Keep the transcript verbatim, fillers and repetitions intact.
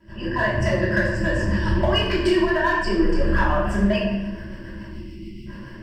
You can't attend a Christmas. Or you could do what I do with your cards and make